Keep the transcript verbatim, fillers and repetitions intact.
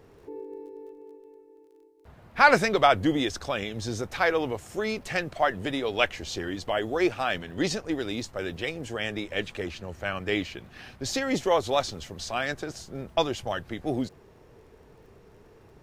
How to Think About Dubious Claims is the title of a free ten-part video lecture series by Ray Hyman, recently released by the James Randi Educational Foundation. The series draws lessons from scientists and other smart people whose